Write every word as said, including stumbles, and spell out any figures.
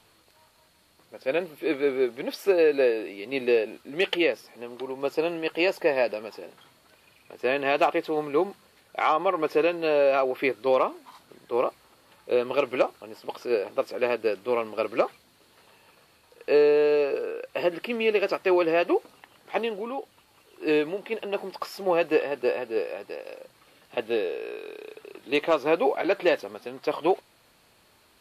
مثلا بنفس يعني المقياس، احنا نقولوا مثلا مقياس كهذا، مثلا مثلا هذا عطيتهم لهم عامر مثلا هو فيه الذره الذره مغربله، راني سبقت هضرت على هذه الذره المغربله. هاد الكميه اللي غتعطيوها لهادو بحال نقولوا ممكن انكم تقسموا هاد هاد هاد هاد هاد لي كاز هادو على ثلاثه، مثلا تاخذوا